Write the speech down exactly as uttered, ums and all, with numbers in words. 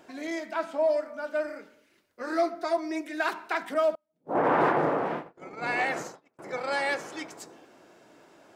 Ledarsordnader runt om min glatta kropp. Gräsligt, gräsligt.